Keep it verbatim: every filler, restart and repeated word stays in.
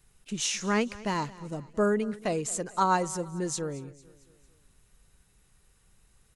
He shrank back with a burning face and eyes of misery.